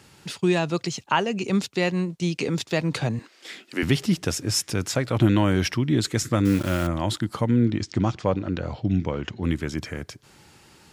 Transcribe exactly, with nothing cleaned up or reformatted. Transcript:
Frühjahr wirklich alle geimpft werden, die geimpft werden können. Wie wichtig das ist, zeigt auch eine neue Studie, ist gestern äh, rausgekommen, die ist gemacht worden an der Humboldt-Universität.